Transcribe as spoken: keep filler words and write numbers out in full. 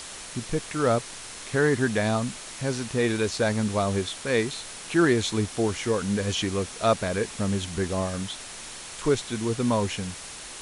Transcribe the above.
He picked her up, carried her down, hesitated a second while his face, curiously foreshortened as she looked up at it from his big arms, twisted with emotion.